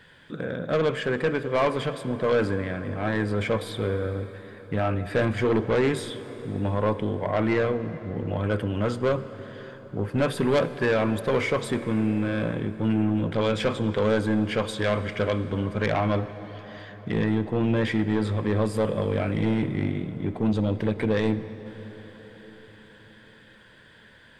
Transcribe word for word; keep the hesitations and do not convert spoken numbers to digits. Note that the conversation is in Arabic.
أغلب الشركات بتبقى عاوزة شخص متوازن، يعني عايزة شخص آه، يعني فاهم في شغله كويس ومهاراته عالية ومؤهلاته مناسبة، وفي نفس الوقت على المستوى الشخصي يكون آه، يكون متوازن، شخص متوازن، شخص يعرف يشتغل ضمن فريق عمل، ي- يكون ماشي بيظهر بيهزر، أو يعني إيه ي- يكون زي ما قلت لك كده إيه.